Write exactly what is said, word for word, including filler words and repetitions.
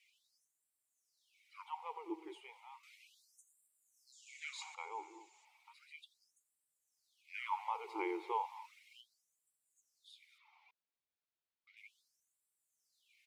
자존감을 높일 수 있는 무엇일까요? 저희 엄마들 사이에서